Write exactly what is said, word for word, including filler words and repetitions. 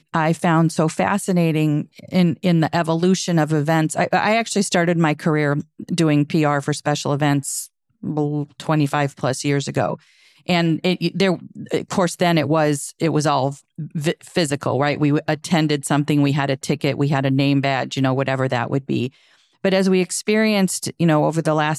I found so fascinating in, in the evolution of events. I, I actually started my career doing P R for special events twenty-five plus years ago. And it, there, of course, then it was it was all v- physical, right? We attended something, we had a ticket, we had a name badge, you know, whatever that would be. But as we experienced, you know, over the last